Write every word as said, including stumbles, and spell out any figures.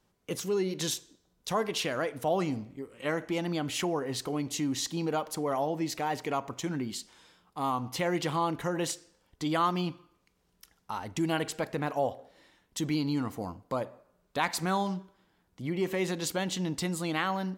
it's really just target share, right? Volume. Eric Bieniemy, I'm sure, is going to scheme it up to where all these guys get opportunities. Um, Terry, Jahan, Curtis, Dyami, I do not expect them at all to be in uniform. But Dax Milne, the U D F As I just mentioned, and Tinsley and Allen,